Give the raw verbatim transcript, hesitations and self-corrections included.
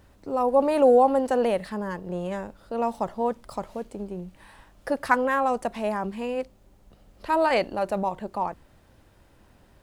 เราก็ไม่รู้ว่ามันจะเลทขนาดนี้อ่ะคือเราขอโทษขอโทษจริงๆคือครั้งหน้าเราจะพยายามให้ถ้าเลทเราจะบอกเธอก่อน